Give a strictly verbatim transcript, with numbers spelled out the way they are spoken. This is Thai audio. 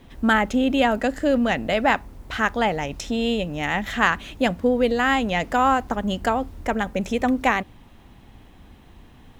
มาที่เดียวก็คือเหมือนได้แบบพักหลายๆที่อย่างเงี้ยค่ะอย่างพูลวิลล่าอย่างเงี้ยก็ตอนนี้ก็กำลังเป็นที่ต้องการ